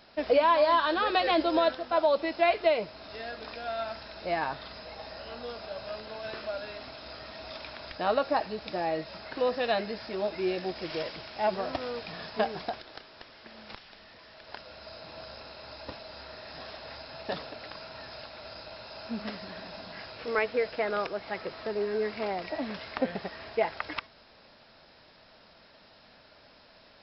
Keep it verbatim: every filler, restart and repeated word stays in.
Yeah, yeah, I know I didn't do much about it right there. Yeah, because... Yeah. I don't know if that man go anybody. Now look at this, guys. Closer than this you won't be able to get, ever. From right here, Kendall, it looks like it's sitting on your head. Yeah.